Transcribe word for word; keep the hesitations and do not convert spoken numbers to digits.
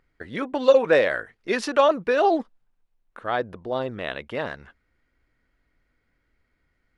"Are you below there? Is it on Bill?" cried the blind man again.